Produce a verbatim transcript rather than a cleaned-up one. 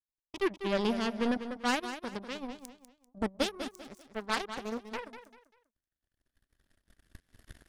should really have been a provider for the brains, but they missed this provider.